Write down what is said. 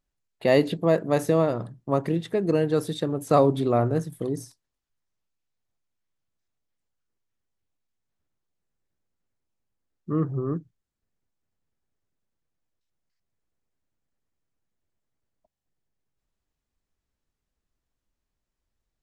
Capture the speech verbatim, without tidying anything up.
Que aí, tipo, vai, vai ser uma, uma crítica grande ao sistema de saúde lá, né? Se for isso. Uhum.